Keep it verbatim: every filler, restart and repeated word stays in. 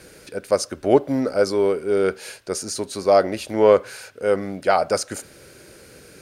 etwas geboten. Also äh, das ist sozusagen nicht nur ähm, ja, das Gefühl,